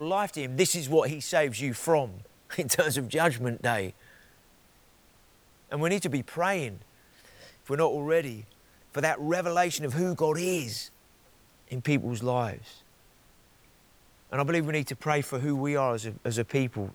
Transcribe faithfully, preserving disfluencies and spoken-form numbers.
life to him, this is what he saves you from in terms of Judgment Day. And we need to be praying, if we're not already, for that revelation of who God is in people's lives. And I believe we need to pray for who we are as a, as a people